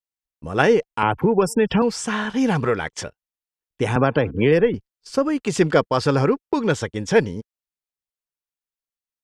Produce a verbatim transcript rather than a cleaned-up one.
मलाई आफू बस्ने ठाउँ साह्रै राम्रो लाग्छ। त्यहाँबाट हिँडेरै सबै किसिमका पसलहरू पुग्न सकिन्छ नि।